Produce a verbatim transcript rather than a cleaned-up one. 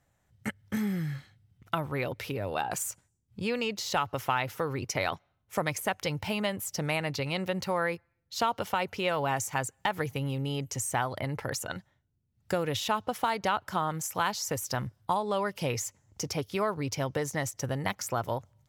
A real P O S. You need Shopify for retail. From accepting payments to managing inventory, Shopify P O S has everything you need to sell in person. Go to shopify.com slash system, all lowercase, to take your retail business to the next level